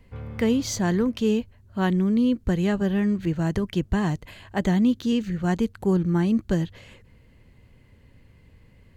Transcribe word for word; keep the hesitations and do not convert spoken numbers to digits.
कई सालों के कानूनी पर्यावरण विवादों के बाद अदानी की विवादित कोल माइन पर